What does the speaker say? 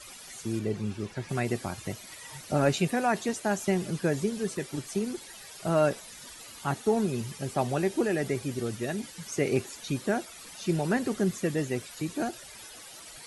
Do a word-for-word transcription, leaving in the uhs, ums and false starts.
galaxiile din jur și așa mai departe. Uh, și în felul acesta, se, încălzindu-se puțin, uh, atomii sau moleculele de hidrogen se excită și în momentul când se dezexcită,